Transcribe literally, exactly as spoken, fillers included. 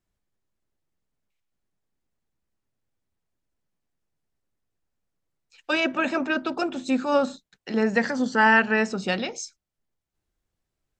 Oye, por ejemplo, ¿tú con tus hijos les dejas usar redes sociales?